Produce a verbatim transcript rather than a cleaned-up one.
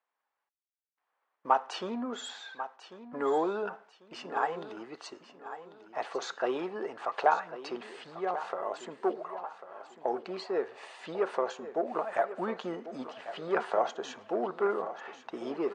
Martinus nåede i sin egen levetid at få skrevet en forklaring til fireogfyrre symboler, og disse fireogfyrre symboler er udgivet i de fire første symbolbøger. Det er ikke